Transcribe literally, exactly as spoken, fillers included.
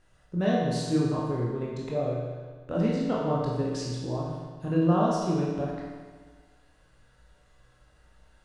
The man was still not very willing to go, but he did not want to vex his wife, and at last he went back.